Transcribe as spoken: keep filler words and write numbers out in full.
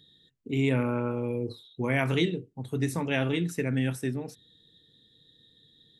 Et euh, ouais, avril, entre décembre et avril, c'est la meilleure saison.